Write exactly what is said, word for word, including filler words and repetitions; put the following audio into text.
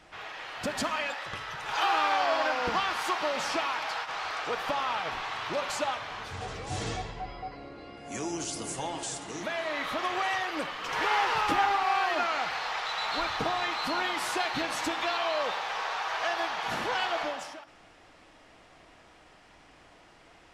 To tie it. Oh, an impossible shot. With five, looks up. Use the force. May for the win. North Carolina with point three seconds to go. An incredible shot.